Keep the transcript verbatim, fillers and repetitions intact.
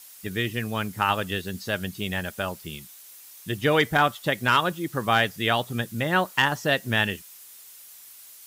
Division One colleges, and seventeen N F L teams. The Joey Pouch technology provides the ultimate mail asset management.